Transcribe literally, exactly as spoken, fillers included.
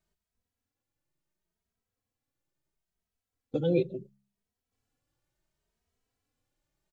करेंगे।